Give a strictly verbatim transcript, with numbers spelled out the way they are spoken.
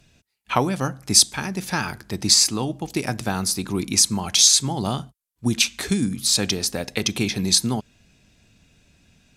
However, despite the fact that the slope of the advanced degree is much smaller, which could suggest that education is not